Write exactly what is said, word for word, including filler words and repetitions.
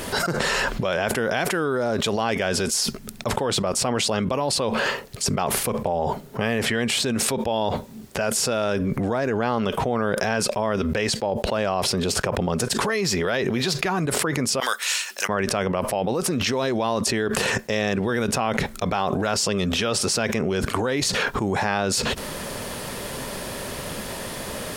But after after uh, July, guys, it's, of course, about SummerSlam, but also it's about football, right? If you're interested in football, that's uh, right around the corner, as are the baseball playoffs in just a couple months. It's crazy, right? We just got into freaking summer, and I'm already talking about fall, but let's enjoy it while it's here. And we're going to talk about wrestling in just a second with Grace, who has